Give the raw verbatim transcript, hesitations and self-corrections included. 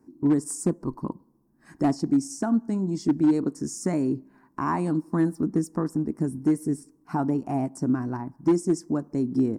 reciprocal. That should be something you should be able to say, I am friends with this person because this is how they add to my life. This is what they give.